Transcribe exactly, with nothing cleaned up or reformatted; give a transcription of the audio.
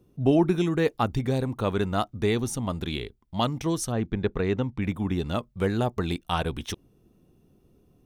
ബോർഡുകളുടെ അധികാരം കവരുന്ന ദേവസ്വം മന്ത്രിയെ മൺട്രോ സാഹിബിന്റെ പ്രേതം പിടികൂടിയെന്ന് വെള്ളാപ്പള്ളി ആരോപിച്ചു